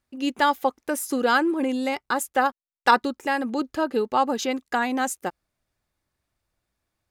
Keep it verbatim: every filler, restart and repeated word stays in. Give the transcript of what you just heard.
गितां फक्त सुरान म्हणिल्लें आसता तातूंतल्यान बुध्द घेवपा भशेन कांय नासता.